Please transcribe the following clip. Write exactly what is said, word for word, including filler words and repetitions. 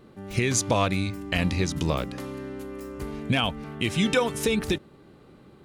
his body and his blood. Now, if you don't think that